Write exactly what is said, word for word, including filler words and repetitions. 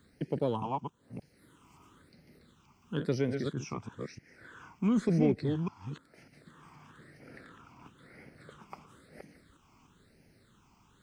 пополам. Это женский свитшот. Ну и футболки.